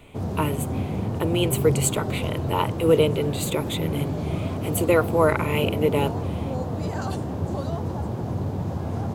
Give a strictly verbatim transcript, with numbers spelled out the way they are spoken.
as a means for destruction, that it would end in destruction. And, and so therefore I ended up